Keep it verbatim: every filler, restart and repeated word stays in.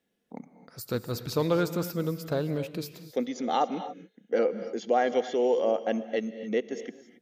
Hast du etwas Besonderes, das du mit uns teilen möchtest? Von diesem Abend, äh, es war einfach so äh, ein, ein nettes Gefühl.